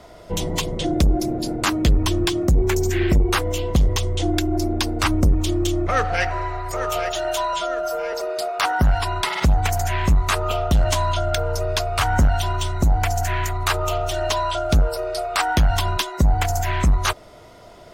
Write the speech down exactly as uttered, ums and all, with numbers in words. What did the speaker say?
Perfect. Perfect. Perfect.